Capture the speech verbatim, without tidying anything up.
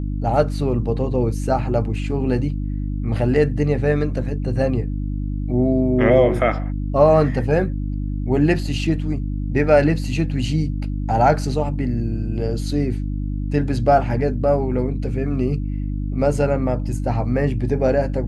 العدس والبطاطا والسحلب والشغلة دي مخليه الدنيا، فاهم انت، في حتة تانية. اه و فاهم. اه انت فاهم. واللبس الشتوي بيبقى لبس شتوي شيك، على عكس صاحبي الصيف. تلبس بقى الحاجات بقى، ولو انت فاهمني ايه، مثلا ما بتستحماش بتبقى ريحتك